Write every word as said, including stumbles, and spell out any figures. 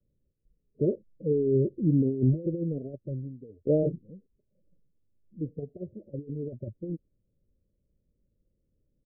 ¿sí? Eh, y me muerde una rata en un dedo, ¿no? Mis papás habían ido a Acapulco.